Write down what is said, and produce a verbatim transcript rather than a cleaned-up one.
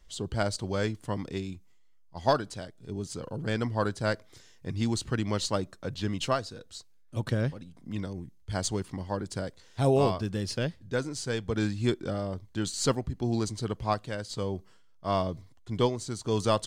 sir passed away from a, a heart attack. It was a, a random heart attack, and he was pretty much like a Jimmy Triceps. Okay. But he, you know, passed away from a heart attack. How old uh, did they say? Doesn't say, but it, he, uh, there's several people who listen to the podcast, so uh, condolences goes out